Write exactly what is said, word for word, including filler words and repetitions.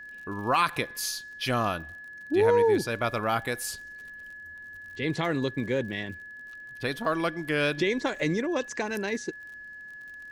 Rockets. John, do you Woo! have anything to say about the Rockets? James Harden looking good, man. James Harden looking good. James Harden, and you know what's kind of nice?